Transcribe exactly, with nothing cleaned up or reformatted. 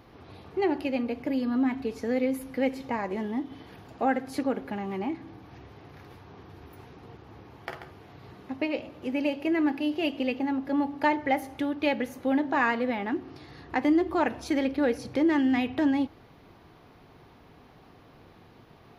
നമുക്കിതിൻ്റെ ക്രീം മാറ്റി വെച്ചത് ഒരു വിസ്ക് വെച്ചിട്ട് ആദ്യം ഒന്ന് ഉടച്ച് കൊടുക്കണം അങ്ങനെ. അപ്പോൾ ഇതിലേക്ക് നമുക്ക് ഈ കേക്കിലേക്ക് നമുക്ക് മുക്കാൽ പ്ലസ് ടു ടേബിൾ സ്പൂണ് പാല് വേണം. അതൊന്ന് കുറച്ച് ഇതിലേക്ക് ഒഴിച്ചിട്ട് നന്നായിട്ടൊന്ന്